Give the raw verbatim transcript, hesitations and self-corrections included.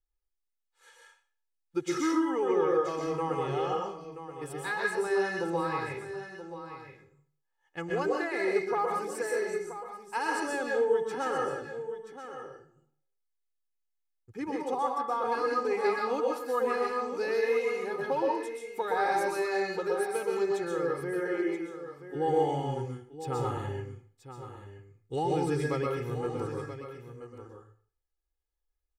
The true ruler of Narnia is Aslan the Lion. And one day, the prophecy says, Aslan will return. People have talked about him, they have looked for him, they have hoped for Aslan, but it's been a winter a very long time. Long as anybody can remember.